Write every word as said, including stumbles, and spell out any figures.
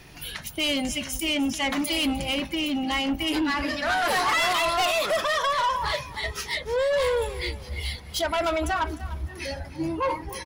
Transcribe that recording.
fifteen, sixteen, seventeen, eighteen, nineteen. Siapa yang meminta?